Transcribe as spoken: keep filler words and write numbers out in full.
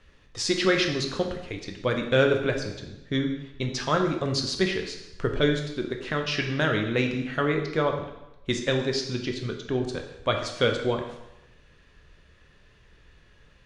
The situation was complicated by the Earl of Blessington, who, entirely unsuspicious, proposed that the Count should marry Lady Harriet Gardiner, his eldest legitimate daughter by his first wife.